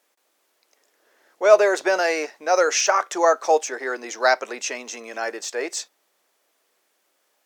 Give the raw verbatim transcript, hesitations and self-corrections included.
Well, there's been a, another shock to our culture here in these rapidly changing United States.